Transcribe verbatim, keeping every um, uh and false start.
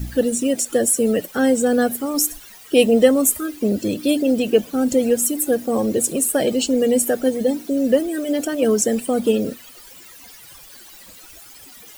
kritisiert, dass sie mit eiserner Faust gegen Demonstranten, die gegen die geplante Justizreform des israelischen Ministerpräsidenten Benjamin Netanyahu sind, vorgehen.